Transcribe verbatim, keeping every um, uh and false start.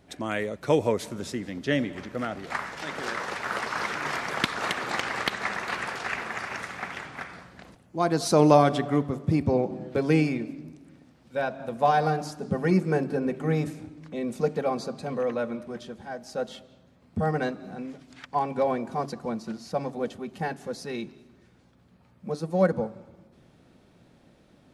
To my uh, co-host for this evening, Jamie, would you come out here? Thank you, Ed. Why does so large a group of people believe that the violence, the bereavement, and the grief inflicted on September eleventh, which have had such permanent and ongoing consequences, some of which we can't foresee, was avoidable?